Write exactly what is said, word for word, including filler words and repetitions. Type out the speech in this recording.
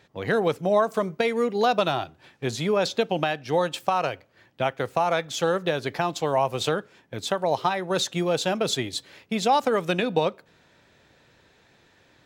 We'll hear with more from Beirut, Lebanon, is U S diplomat George Farag. Doctor Farag served as a consular officer at several high-risk U S embassies. He's author of the new book,